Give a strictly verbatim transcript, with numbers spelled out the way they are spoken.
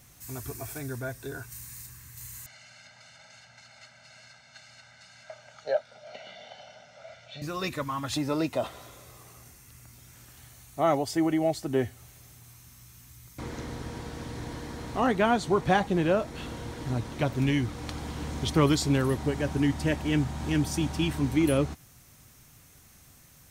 when I put my finger back there. Yep. She's a leaker, Mama. She's a leaker. All right, we'll see what he wants to do. All right, guys, we're packing it up. I got the new, just throw this in there real quick, got the new Tech M C T from Vito.